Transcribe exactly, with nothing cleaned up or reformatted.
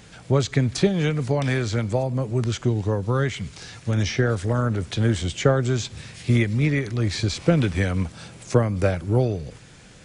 was contingent upon his involvement with the school corporation. When the sheriff learned of Tenusa's charges, he immediately suspended him from that role.